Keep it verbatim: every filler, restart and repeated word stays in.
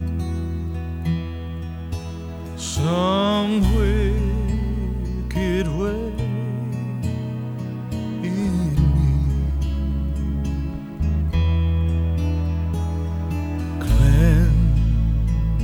Some wicked way in me, cleanse